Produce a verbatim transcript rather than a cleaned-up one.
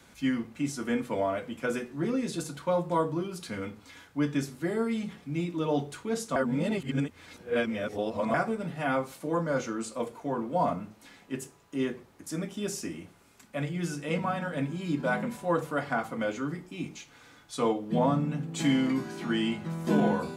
few pieces of info on it, because it really is just a twelve bar blues tune with this very neat little twist on it. Rather than have four measures of chord one, it's, it, it's in the key of C, and it uses A minor and E back and forth for a half a measure of each. So one, two, three, four.